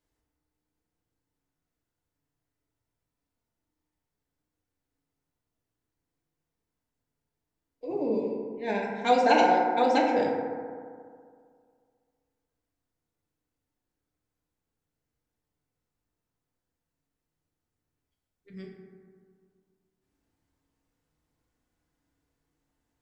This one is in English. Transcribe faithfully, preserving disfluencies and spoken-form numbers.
Ooh, yeah. How was that? How was that trip? Mhm.